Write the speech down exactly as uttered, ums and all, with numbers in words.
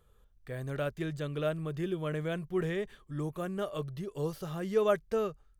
कॅनडातील जंगलांमधील वणव्यांपुढे लोकांना अगदी असहाय्य वाटतं.